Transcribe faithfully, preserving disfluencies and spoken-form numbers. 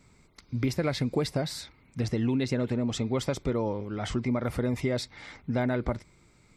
¿Viste las encuestas? Desde el lunes ya no tenemos encuestas, pero las últimas referencias dan al partido